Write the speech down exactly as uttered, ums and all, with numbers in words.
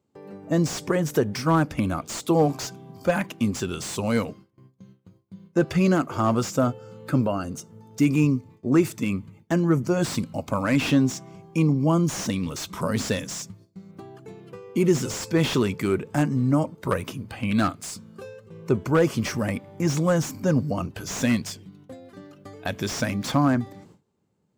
and spreads the dry peanut stalks back into the soil. The peanut harvester combines digging, lifting, and reversing operations in one seamless process. It is especially good at not breaking peanuts. The breakage rate is less than one percent. At the same time,